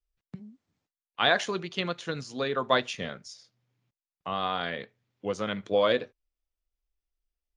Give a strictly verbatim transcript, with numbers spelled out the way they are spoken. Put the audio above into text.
I actually became a translator by chance. I was unemployed.